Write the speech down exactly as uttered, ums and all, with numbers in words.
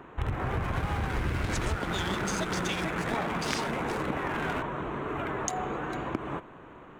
sixteen points.